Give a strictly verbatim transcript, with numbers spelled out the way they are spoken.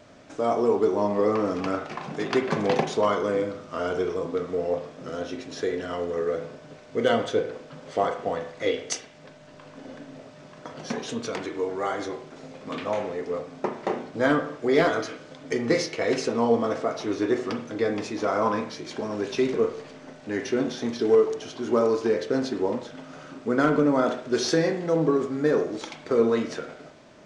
That a little bit longer, and uh, it did come up slightly. I added a little bit more, and as you can see now we're uh, we're down to five point eight. So sometimes it will rise up, but normally it will. Now we add, in this case, and all the manufacturers are different. Again, this is Ionix. It's one of the cheaper nutrients. Seems to work just as well as the expensive ones. We're now going to add the same number of mils per litre.